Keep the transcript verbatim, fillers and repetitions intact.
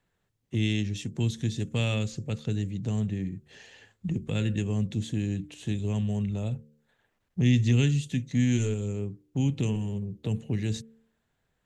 Et je suppose que c'est pas, c'est pas très évident de, de parler devant tout ce, tout ce grand monde-là. Mais je dirais juste que euh, pour ton, ton projet,